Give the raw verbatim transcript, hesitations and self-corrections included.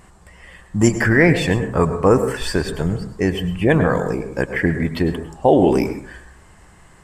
The creation of both systems is generally attributed wholly